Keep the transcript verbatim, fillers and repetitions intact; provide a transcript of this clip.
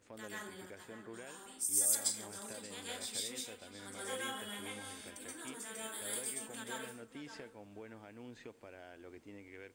Fondo de Electrificación Rural, y ahora vamos a estar en Gallareta, también en Margarita, estuvimos en Calchaquí. La verdad que con buenas noticias, con buenos anuncios para lo que tiene que ver